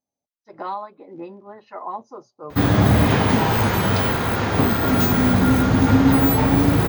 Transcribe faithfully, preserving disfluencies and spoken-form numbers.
Tagalog and English are also spoken.